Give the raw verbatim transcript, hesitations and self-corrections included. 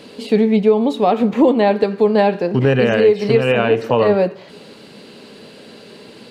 Bir sürü videomuz var. Bu nerede, bu nerede? Bu nereye ait, şu nereye ait falan. Evet.